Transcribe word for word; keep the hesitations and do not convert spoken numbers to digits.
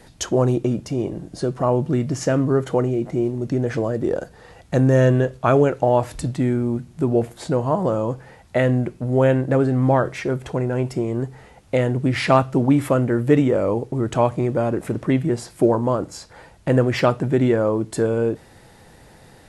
twenty eighteen, so probably December of twenty eighteen with the initial idea. And then I went off to do The Wolf of Snow Hollow, and when that was in March of twenty nineteen, and we shot the WeFunder video. We were talking about it for the previous four months, and then we shot the video to